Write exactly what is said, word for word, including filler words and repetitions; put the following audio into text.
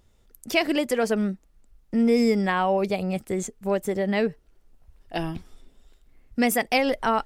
kanske lite då som Nina och gänget i vår tid nu. Ja. Men sen, ja,